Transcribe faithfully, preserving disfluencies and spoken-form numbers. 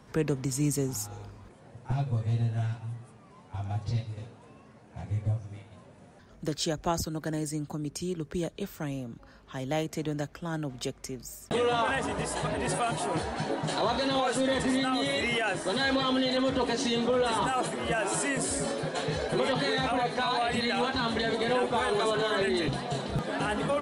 spread of diseases. The chairperson organizing committee, Lupia Ephraim, highlighted on the clan objectives. Organizing this, this function, it's now three years. It's now three years since we, our, our leader, and